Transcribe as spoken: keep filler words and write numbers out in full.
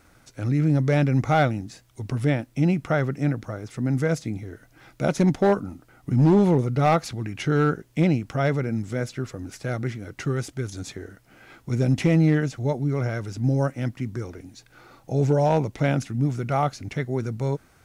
and leaving abandoned pilings will prevent any private enterprise from investing here. That's important. Removal of the docks will deter any private investor from establishing a tourist business here. Within ten years, what we will have is more empty buildings. Overall, the plans to remove the docks and take away the boat